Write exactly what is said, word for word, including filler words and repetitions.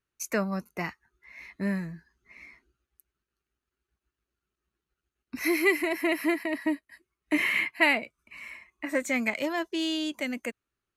と思った。うん。はい。あさちゃんがエマピーとなんか